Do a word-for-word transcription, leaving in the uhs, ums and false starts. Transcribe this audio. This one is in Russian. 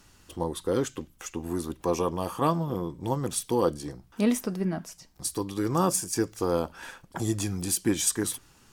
Могу сказать, что, чтобы вызвать пожарную охрану, номер сто один. Или сто двенадцать. сто двенадцать – это единая диспетчерская служба.